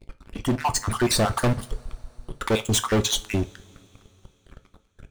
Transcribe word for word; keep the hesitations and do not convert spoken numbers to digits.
We do not increase our comfort, but get us greater speed.